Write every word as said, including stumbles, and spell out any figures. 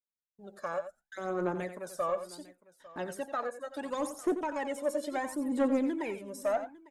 no caso, na na Microsoft. Aí você paga a assinatura igual você pagaria se você tivesse um videogame mesmo, sabe?